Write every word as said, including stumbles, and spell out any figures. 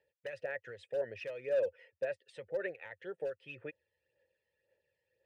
Best Actress for Michelle Yeoh. Best Supporting Actor for Ke Huy